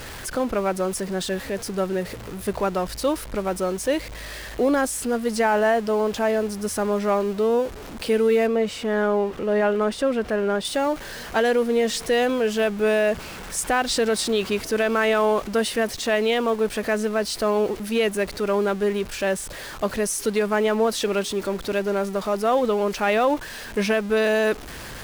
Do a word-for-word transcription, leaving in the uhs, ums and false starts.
prowadzących naszych cudownych wykładowców prowadzących. U nas na wydziale, dołączając do samorządu, kierujemy się lojalnością, rzetelnością, ale również tym, żeby starsze roczniki, które mają doświadczenie, mogły przekazywać tą wiedzę, którą nabyli przez okres studiowania młodszym rocznikom, które do nas dochodzą, dołączają, żeby